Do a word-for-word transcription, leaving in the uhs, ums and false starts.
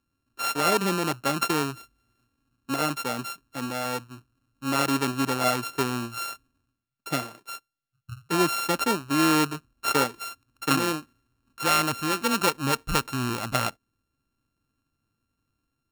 slide him in a bunch of nonsense and then not even utilize his talent. It was such a weird choice. I mean, John, if you're going to get nitpicky about